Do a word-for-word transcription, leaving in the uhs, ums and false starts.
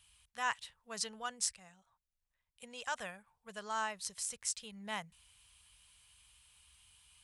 That was in one scale. In the other were the lives of sixteen men.